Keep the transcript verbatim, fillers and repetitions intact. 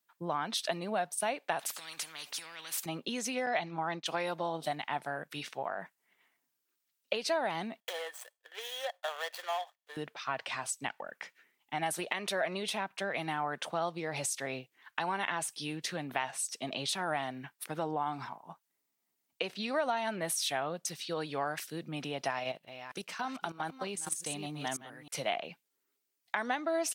launched a new website that's going to make your listening easier and more enjoyable than ever before. H R N is the original food podcast network. And as we enter a new chapter in our twelve-year history, I want to ask you to invest in H R N for the long haul. If you rely on this show to fuel your food media diet, become a monthly sustaining member today. Our members